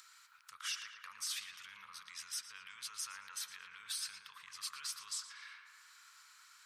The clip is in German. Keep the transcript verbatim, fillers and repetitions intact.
Da steckt ganz viel drin, also dieses Erlöser sein, dass wir erlöst sind durch Jesus Christus.